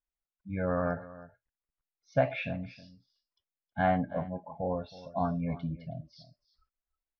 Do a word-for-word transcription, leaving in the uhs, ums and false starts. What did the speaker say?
your sections, and of course on your details.